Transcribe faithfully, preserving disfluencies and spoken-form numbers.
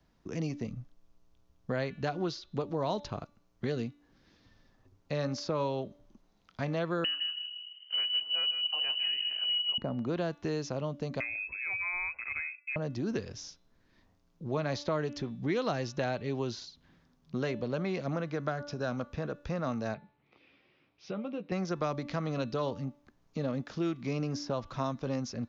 anything, right? That was what we're all taught, really. And so I never, I'm good at this. I don't think I want to do this. When I started to realize that, it was late. But let me, I'm going to get back to that. I'm going to pin a pin on that. Some of the things about becoming an adult, you know, include gaining self-confidence and